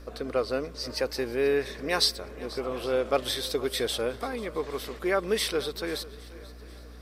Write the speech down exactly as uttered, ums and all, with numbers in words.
A tym razem z inicjatywy miasta. Nie ukrywam, że bardzo się z tego cieszę. Fajnie po prostu. Ja myślę, że to jest